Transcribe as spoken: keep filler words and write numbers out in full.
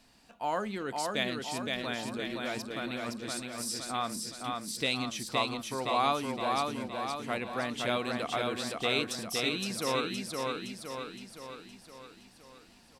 Are your expansion plans? Are you guys planning on just um, um, staying in Chicago for a while? You guys, you guys try to branch out into other states and cities, or?